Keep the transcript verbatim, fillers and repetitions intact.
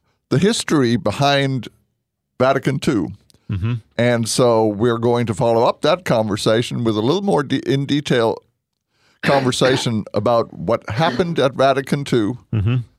the history behind Vatican Two. Mm-hmm. And so we're going to follow up that conversation with a little more de- in detail conversation about what happened at Vatican Two, mm-hmm.